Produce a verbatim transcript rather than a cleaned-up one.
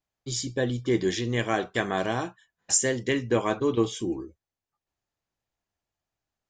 Municipalité de General Câmara à celle d'Eldorado do Sul.